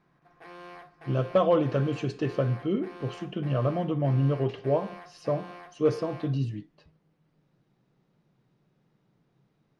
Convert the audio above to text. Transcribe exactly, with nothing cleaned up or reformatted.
La parole est à Monsieur Stéphane Peu, pour soutenir l'amendement numéro trois cent soixante-dix-huit.